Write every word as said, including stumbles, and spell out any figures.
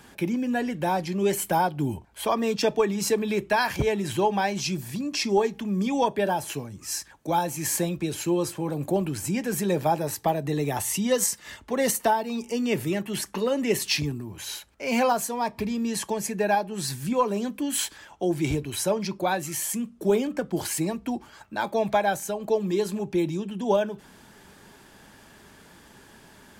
criminalidade no estado. Somente a Polícia Militar realizou mais de vinte e oito mil operações. Quase cem pessoas foram conduzidas e levadas para delegacias por estarem em eventos clandestinos. Em relação a crimes considerados violentos, houve redução de quase cinquenta por cento na comparação com o mesmo período do ano.